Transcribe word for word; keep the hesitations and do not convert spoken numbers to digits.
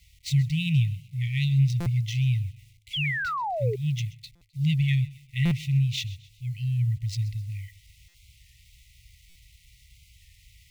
Sardinia, the islands of the Aegean, Crete and Egypt, Libya and Phoenicia are all represented there.